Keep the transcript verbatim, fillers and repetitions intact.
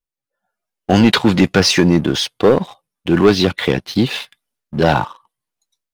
On y trouve des passionnés de sport, de loisirs créatifs, d'art.